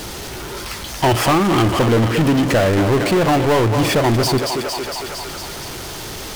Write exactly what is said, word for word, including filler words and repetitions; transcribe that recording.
Enfin, un problème plus délicat à évoquer renvoie aux différentes associations